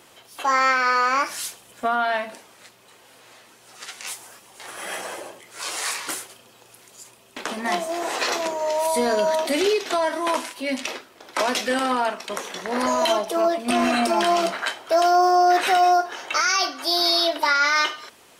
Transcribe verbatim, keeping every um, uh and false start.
Five. Five. У нас целых три коробки подарков. Вау, как много. Один, два,